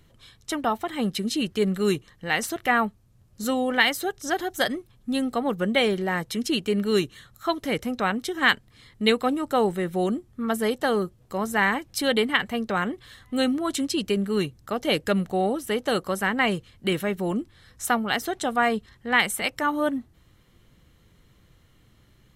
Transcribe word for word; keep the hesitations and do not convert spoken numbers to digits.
trong đó phát hành chứng chỉ tiền gửi lãi suất cao. Dù lãi suất rất hấp dẫn, nhưng có một vấn đề là chứng chỉ tiền gửi không thể thanh toán trước hạn. Nếu có nhu cầu về vốn mà giấy tờ có giá chưa đến hạn thanh toán, người mua chứng chỉ tiền gửi có thể cầm cố giấy tờ có giá này để vay vốn, song lãi suất cho vay lại sẽ cao hơn.